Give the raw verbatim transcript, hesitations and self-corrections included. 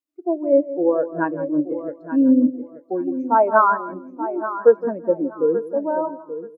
comfortable with, or not even going to entertain, or you try it on and first time it doesn't go so well,